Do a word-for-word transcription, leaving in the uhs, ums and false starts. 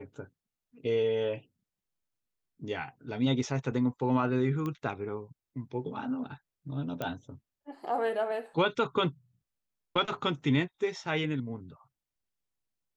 Eh, ya, la mía quizás esta tenga un poco más de dificultad, pero un poco más no más, no, no tanto. A ver, a ver. ¿Cuántos, con- ¿Cuántos continentes hay en el mundo?